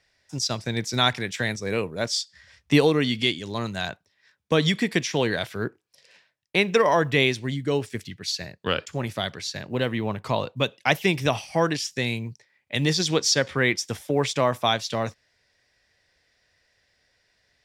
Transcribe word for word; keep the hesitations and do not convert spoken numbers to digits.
and something, it's not going to translate over. That's the older you get, you learn that. But you could control your effort. And there are days where you go fifty percent, right, twenty-five percent, whatever you want to call it. But I think the hardest thing, and this is what separates the four-star, five-star,